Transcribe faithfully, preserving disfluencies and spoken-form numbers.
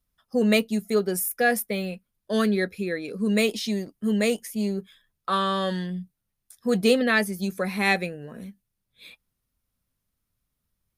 who make you feel disgusting on your period, who makes you, who makes you, um, who demonizes you for having one.